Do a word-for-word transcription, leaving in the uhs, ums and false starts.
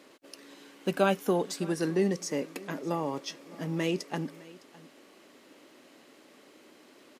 The guy thought he was a lunatic at large and made an